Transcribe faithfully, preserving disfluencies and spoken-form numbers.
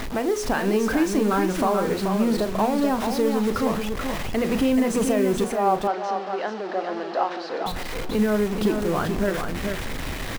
By this time, the increasing line of followers had used up all the officers of the court, and it became necessary to draw upon some of the under-government officers in order to keep the line perfect.